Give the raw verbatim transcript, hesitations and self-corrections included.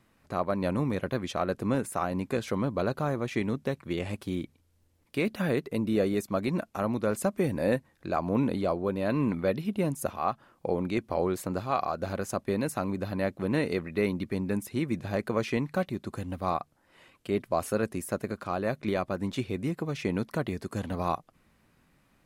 තාවන් යනු මෙරට විශාලතම සායනික ශ්‍රම බලකාය වශයෙන්ුත් දැක්විය හැකි. කේටහයිට් එන් ඩී අයි එස් මගින් අරමුදල් සපයන ළමුන් යෞවනයන් වැඩිහිටියන් සහ ඔවුන්ගේ පවුල් සඳහා ආධාර සපයන සංවිධානයක් වන එවරිඩේ ඉන්ඩිපෙන්ඩන්ස් හි විධායක වශයෙන් කටයුතු කරනවා. කේට් වසර තිස් හතක කාලයක් ලියාපදිංචි හෙදියක වශයෙන්ුත් කටයුතු කරනවා.